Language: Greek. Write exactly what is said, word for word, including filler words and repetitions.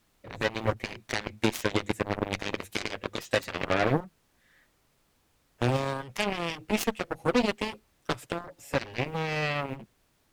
Δεν είναι ότι κάνει πίσω γιατί θέλει να μικρή ευκαιρία το είκοσι τέσσερα Ιανουαρίου. Ε, κάνει πίσω και αποχωρεί γιατί αυτό θέλει. Είναι